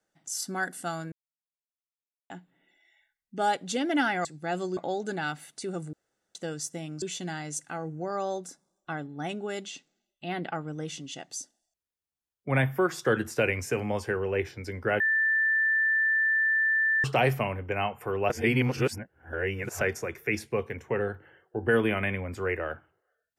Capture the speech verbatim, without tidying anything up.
smartphone. But Jim and I are revolu- old enough to have watched those things revolutionize our world, our language, and our relationships. When I first started studying civil military relations in graduate, the first iPhone had been out for less than eighty months. Sites like Facebook and Twitter were barely on anyone's radar.